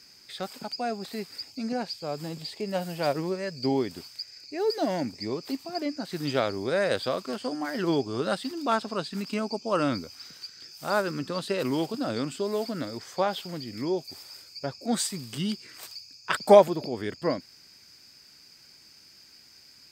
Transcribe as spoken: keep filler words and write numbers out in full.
Só que, rapaz, você... Engraçado, né? Diz que nasce no Jaru é doido. Eu não, porque eu tenho parente nascido em Jaru. É, só que eu sou o mais louco. Eu nasci em Barra Francisco, que é o Coporanga. Ah, então você é louco? Não, eu não sou louco, não. Eu faço uma de louco para conseguir a cova do coveiro. Pronto.